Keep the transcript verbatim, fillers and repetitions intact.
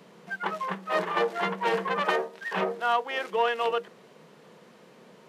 Now we're going over to